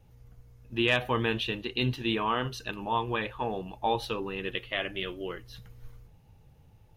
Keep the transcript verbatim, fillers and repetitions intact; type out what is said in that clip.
The aforementioned "Into the Arms" and "Long Way Home" also landed Academy Awards.